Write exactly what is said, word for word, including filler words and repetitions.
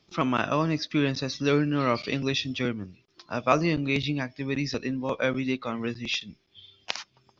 From my own experience as learner of English and German, I value engaging activities that involve everyday conversation.